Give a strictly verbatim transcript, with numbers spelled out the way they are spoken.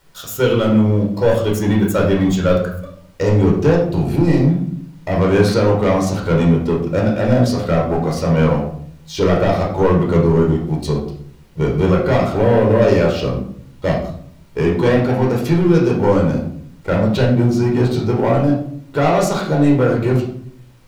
חסר לנו כוח רציני בצד ימין של ההתקפה. הם יותר טובים, אבל יש לנו כמה שחקנים יותר, אין, אין להם שחקן כמו קסמרו, שלקח הכל בכדורגל קבוצות, ו- ולקח, לא, לא היה שם, כך. עם כל הכבוד אפילו לדבריינה, כמה צ'מפיונס ליג יש לדבריינה? כמה שחקנים בהרכב